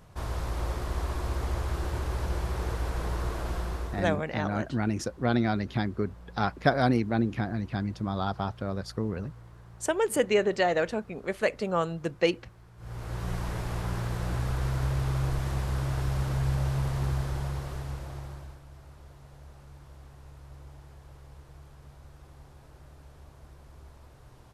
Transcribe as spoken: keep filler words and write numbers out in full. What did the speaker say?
And, they were an outlet. Running, running only came good. Uh, only running came, only came into my life after I left school, really. Someone said the other day, they were talking, reflecting on the beep.